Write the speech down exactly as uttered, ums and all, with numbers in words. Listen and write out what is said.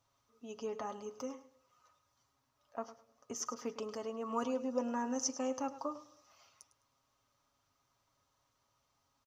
ये घेर डाल लेते हैं। अब इसको फिटिंग करेंगे। मोरी अभी बनाना सिखाया था आपको।